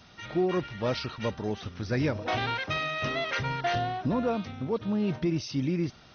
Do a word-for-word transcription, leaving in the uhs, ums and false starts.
короб ваших вопросов и заявок. Ну да, вот мы и переселились